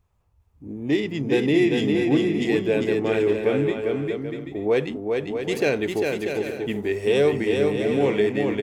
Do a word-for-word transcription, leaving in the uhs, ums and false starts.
leydi daneeri wondi e dande maayo gambi waɗi hitande fof yimɓe heewɓe mo leydi